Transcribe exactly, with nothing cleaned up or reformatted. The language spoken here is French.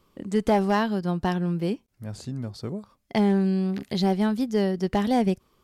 de t'avoir dans Parlons B. Merci de me recevoir. Euh, j'avais envie de, de parler avec